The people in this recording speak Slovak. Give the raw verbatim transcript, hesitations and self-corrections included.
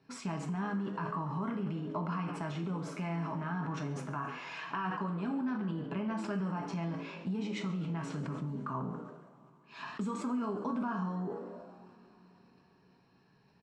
Siaľ známy ako horlivý obhajca židovského náboženstva a ako neúnavný prenasledovateľ Ježišových nasledovníkov. So svojou odvahou